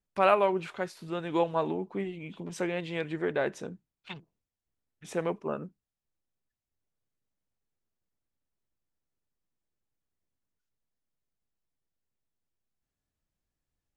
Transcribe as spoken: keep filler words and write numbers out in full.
parar logo de ficar estudando igual um maluco e, e começar a ganhar dinheiro de verdade, sabe? Esse é meu plano.